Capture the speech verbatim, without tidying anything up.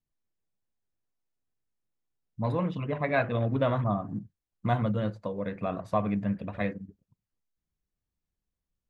ما اظنش ان دي حاجه هتبقى موجوده مهما مهما الدنيا اتطورت. لا لا، صعب جدا تبقى حاجه زي دي.